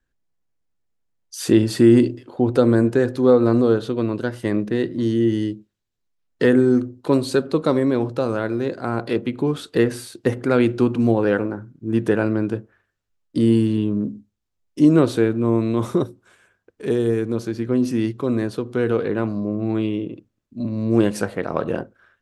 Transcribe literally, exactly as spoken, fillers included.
Sí, sí, justamente estuve hablando de eso con otra gente y el concepto que a mí me gusta darle a Épicos es esclavitud moderna, literalmente. Y, y no sé, no, no, eh, no sé si coincidís con eso, pero era muy, muy exagerado ya.